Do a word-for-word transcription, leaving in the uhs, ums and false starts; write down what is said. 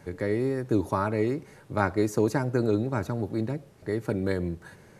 cái từ khóa đấy và cái số trang tương ứng vào trong mục index. Cái phần mềm